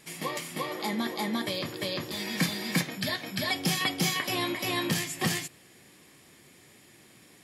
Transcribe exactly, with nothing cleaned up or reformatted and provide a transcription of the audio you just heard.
Emma, Emma, baby.